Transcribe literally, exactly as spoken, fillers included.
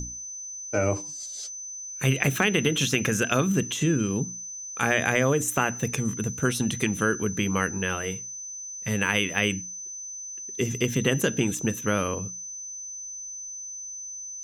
So I, I find it interesting because of the two, I, I always thought the the person to convert would be Martinelli, and I, I if if it ends up being Smith Rowe,